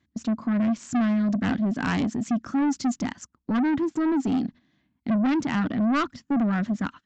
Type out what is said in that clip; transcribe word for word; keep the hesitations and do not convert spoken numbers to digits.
Mister Cordyce smiled about his eyes as he closed his desk, ordered his limousine, and went out and locked the door of his office.